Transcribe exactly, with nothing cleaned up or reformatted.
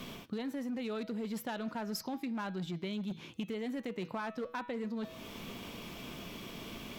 duzentos e sessenta e oito registraram casos confirmados de dengue e trezentos e setenta e quatro apresentam notícias.